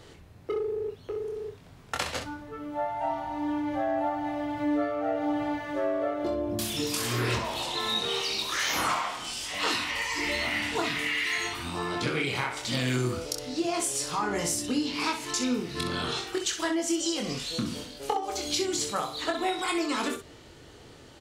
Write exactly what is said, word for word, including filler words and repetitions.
Do we have to? Yes, Horace, we have to. Which one is he in? Four to choose from, and we're running out of